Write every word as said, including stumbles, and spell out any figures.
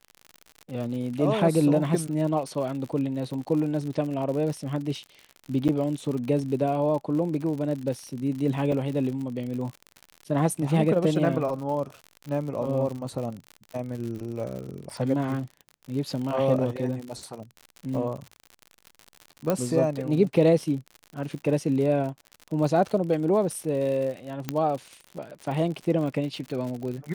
يعني دي اه الحاجة بس اللي انا حاسس ممكن. ان هي ناقصة عند كل الناس، هم كل الناس بتعمل العربية بس محدش بيجيب عنصر الجذب ده، هو كلهم بيجيبوا بنات بس، دي دي الحاجة الوحيدة اللي هم بيعملوها. بس انا حاسس ان في احنا ممكن يا حاجات باشا نعمل تانية. انوار، نعمل اه، انوار مثلا، نعمل الحاجات دي. سماعة، نجيب سماعة اه حلوة كده. اغاني مثلا. مم. اه بس بالظبط، يعني نجيب و... كراسي. عارف الكراسي اللي هي هما ساعات كانوا بيعملوها، بس آه، يعني في بعض في في احيان كتيرة ما كانتش بتبقى موجودة.